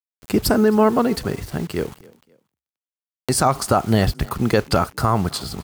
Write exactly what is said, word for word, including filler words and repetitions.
Keep sending more money to me. Thank you. Socks dot net. They couldn't get .com, which is